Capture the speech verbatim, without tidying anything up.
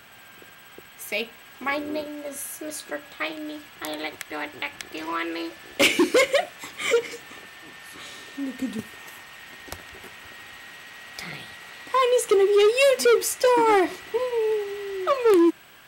Say, my name is Mister Tiny. I like to attack you, honey. Look at you. Tiny. Tiny's gonna be a YouTube star.